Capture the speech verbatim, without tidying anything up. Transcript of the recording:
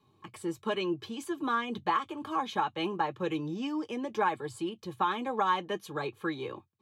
X is putting peace of mind back in car shopping by putting you in the driver's seat to find a ride that's right for you.